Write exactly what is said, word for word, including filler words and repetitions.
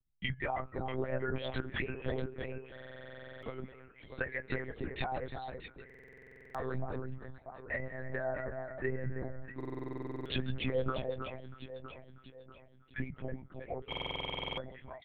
You got no letters to people. Second empty types. And uh, then to the general people.